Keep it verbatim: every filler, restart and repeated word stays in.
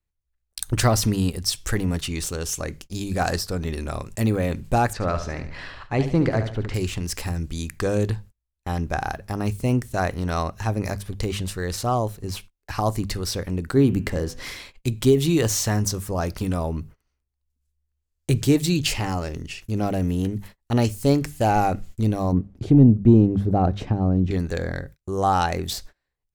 Trust me, it's pretty much useless. Like, you guys don't need to know. Anyway, back to what I was saying. I think expectations can be good and bad. And I think that, you know, having expectations for yourself is healthy to a certain degree, because it gives you a sense of, like, you know, it gives you challenge. You know what I mean? And I think that, you know, human beings without challenge in their lives